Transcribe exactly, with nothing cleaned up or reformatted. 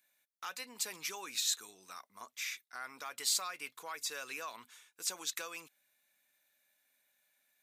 I didn't enjoy school that much, and I decided quite early on that I was going